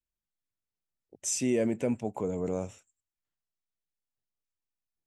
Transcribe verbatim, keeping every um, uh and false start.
Sí, a mí tampoco, la verdad.